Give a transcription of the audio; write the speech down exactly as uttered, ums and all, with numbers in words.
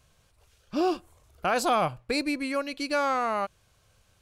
Da ist er! Baby Bionix Giga!